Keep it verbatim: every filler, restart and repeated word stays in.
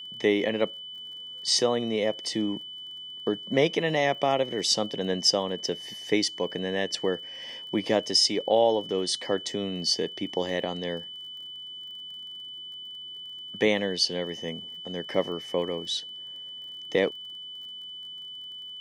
they ended up selling the app to, or making an app out of it or something, and then selling it to Facebook, and then that's where we got to see all of those cartoons that people had on their banners and everything, on their cover photos. That